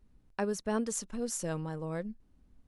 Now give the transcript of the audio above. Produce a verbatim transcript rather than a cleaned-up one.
I was bound to suppose so, my lord.